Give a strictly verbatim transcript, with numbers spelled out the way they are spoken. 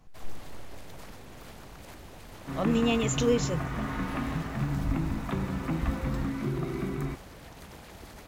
Он меня не слышит.